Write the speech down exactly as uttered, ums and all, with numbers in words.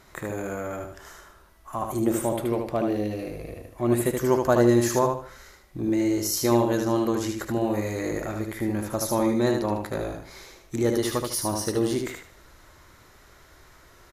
que ah, ils ne font toujours pas les, on ne fait toujours pas les mêmes choix, mais si on raisonne logiquement et avec une façon humaine, donc euh, il y a des choix qui sont assez logiques.